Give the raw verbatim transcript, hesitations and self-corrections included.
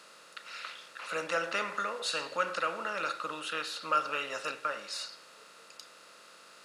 Frente al templo se encuentra una de las cruces más bellas del país.